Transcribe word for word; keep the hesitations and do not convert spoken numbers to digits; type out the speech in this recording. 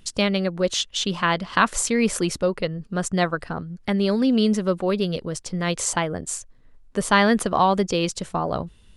understanding of which she had half-seriously spoken, must never come, and the only means of avoiding it was tonight's silence, the silence of all the days to follow.